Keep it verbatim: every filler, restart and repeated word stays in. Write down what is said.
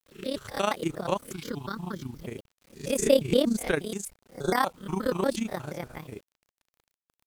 ایک ایک وقف شبہ موجود ہے جسے گیم اسٹڈیز یا لوڈولوجی کہا جاتا ہے۔